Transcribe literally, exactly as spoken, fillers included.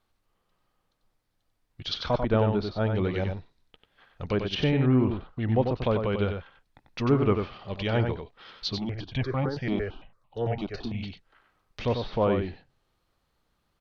We just copy down this angle again, and by the chain rule we multiply by the derivative of the angle. So we need to differentiate omega t plus phi